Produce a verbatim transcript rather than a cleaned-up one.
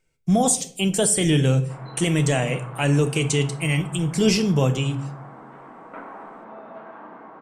Most intracellular Chlamydiae are located in an inclusion body